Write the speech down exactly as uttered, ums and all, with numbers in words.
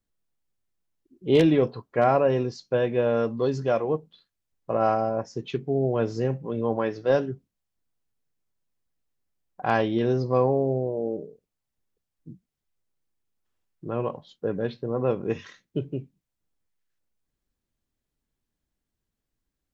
Ele e outro cara, eles pegam dois garotos pra ser tipo um exemplo, em um mais velho. Aí eles vão. Não, não, Superbad tem nada a ver.